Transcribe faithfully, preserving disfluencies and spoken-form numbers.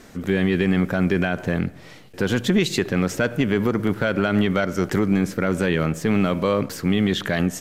byłem jedynym kandydatem, to rzeczywiście ten ostatni wybór był chyba dla mnie bardzo trudnym, sprawdzającym, no bo w sumie mieszkańcy